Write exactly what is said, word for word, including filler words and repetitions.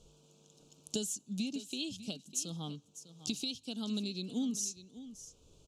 dass wir die Fähigkeit dazu haben. Die Fähigkeit haben wir nicht in uns.